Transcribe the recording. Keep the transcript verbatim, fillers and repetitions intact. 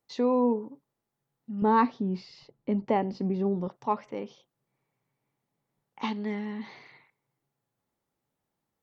zo magisch, intens en bijzonder, prachtig. En uh,